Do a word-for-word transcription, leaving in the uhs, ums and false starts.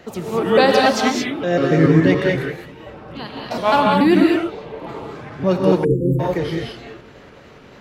Buiten wat zijn? Uh, denk ik. Ja, waarom huren?